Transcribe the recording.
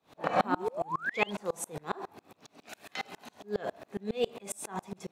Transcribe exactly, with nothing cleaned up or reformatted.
half on gentle simmer. Look, the meat is starting to